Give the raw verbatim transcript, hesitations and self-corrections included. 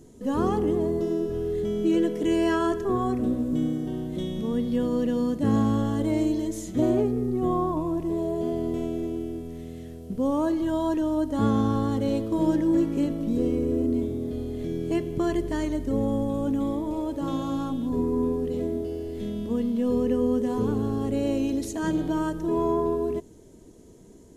Dare il creatore, voglio lodare il Signore, voglio lodare colui che viene e porta il dono d'amore, voglio lodare il Salvatore.